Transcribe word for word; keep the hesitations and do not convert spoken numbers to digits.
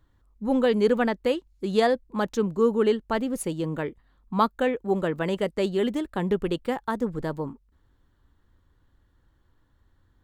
உங்கள் நிறுவனத்தை யெல்ப் மற்றும் கூகிளில் பதிவு செய்யுங்கள், மக்கள் உங்கள் வணிகத்தை எளிதில் கண்டுபிடிக்க அது உதவும்.